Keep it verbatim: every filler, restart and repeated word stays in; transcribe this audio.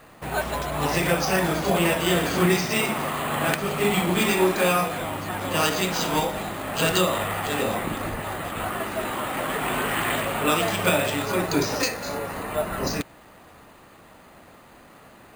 Et c'est comme ça, il ne faut rien dire, il faut laisser la pureté du bruit des moteurs, car effectivement, j'adore, j'adore. Alors équipage, il faut être sept pour cette